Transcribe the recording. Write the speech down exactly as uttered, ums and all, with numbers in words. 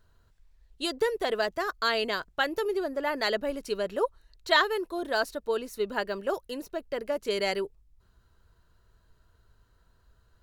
యుద్ధం తర్వాత ఆయన పంతొమ్మిది వందల నలభైల చివర్లో ట్రావెన్కోర్ రాష్ట్ర పోలీస్ విభాగంలో ఇన్స్పెక్టర్గా చేరారు.